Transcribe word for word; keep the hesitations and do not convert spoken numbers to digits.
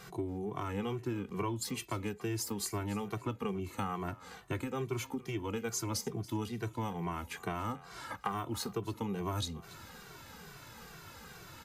a jenom ty vroucí špagety s tou slaninou takhle promícháme. Jak je tam trošku té vody, tak se vlastně utvoří taková omáčka a už se to potom nevaří.